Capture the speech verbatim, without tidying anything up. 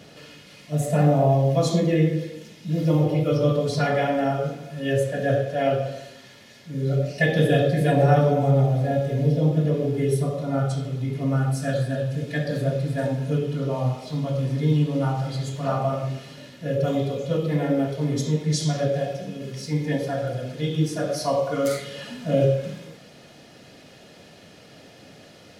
Aztán a Vas megyei múzeumok igazgatóságánál helyezkedett el. kétezer-tizenháromban az é té múzeumpedagógiai szaktanácsadó diplomát szerzett, kétezer-tizenöttől a Szombati Zrínyi Ilona Általános Iskolában tanított történelmet, hon- és népismeretet, szintén szervezett régészet szakkört.